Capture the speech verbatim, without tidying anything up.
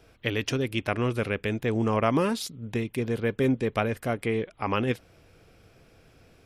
el hecho de quitarnos de repente una hora más, de que de repente parezca que amanece